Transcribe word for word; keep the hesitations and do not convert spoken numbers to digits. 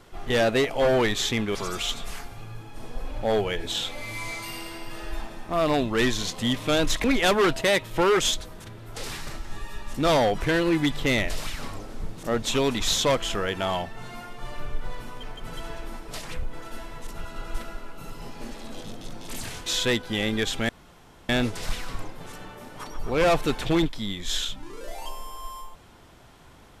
Yeah, they always seem to first. Always. Oh, don't raise his defense. Can we ever attack first? No, apparently we can't. Our agility sucks right now. Sake, Yangus, man. Man. Lay off the Twinkies.